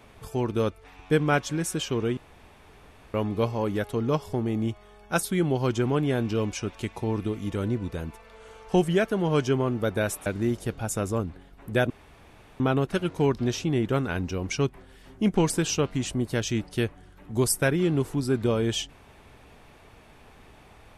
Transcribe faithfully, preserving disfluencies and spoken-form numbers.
خرداد به مجلس شورای آرامگاه آیت الله خمینی از سوی مهاجمانی انجام شد که کرد و ایرانی بودند. هویت مهاجمان و دست‌درده‌ای که پس از آن در مناطق کردنشین ایران انجام شد، این پرسش را پیش می‌کشید که گستره نفوذ داعش